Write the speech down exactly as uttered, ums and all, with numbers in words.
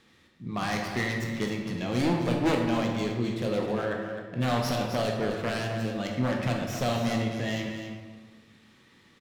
my experience of getting to know you. Like, we had no idea who each other were, and then all of a sudden it felt like we were friends, and like you weren't trying to sell me anything.